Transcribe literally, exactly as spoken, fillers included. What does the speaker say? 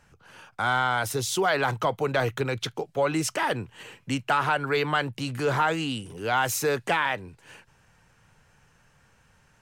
Ah, sesuai lah kau pun dah kena cekuk polis kan. Ditahan reman tiga hari. Rasakan.